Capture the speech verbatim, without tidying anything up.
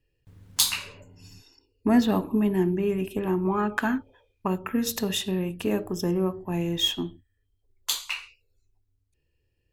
Mwezi wa kumi na mbili kila mwaka Wakristo husherehekea kuzaliwa kwa Yesu.